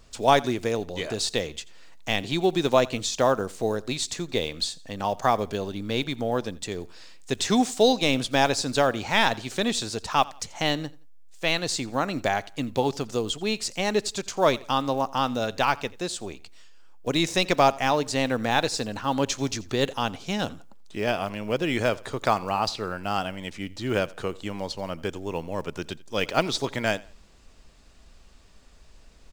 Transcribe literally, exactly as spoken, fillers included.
It's widely available yeah. at this stage. And he will be the Vikings starter for at least two games, in all probability, maybe more than two. The two full games Madison's already had, he finishes a top ten fantasy running back in both of those weeks, and it's Detroit on the on the docket this week. What do you think about Alexander Mattison, and how much would you bid on him? Yeah, I mean, whether you have Cook on roster or not, I mean, if you do have Cook, you almost want to bid a little more. But the like, I'm just looking at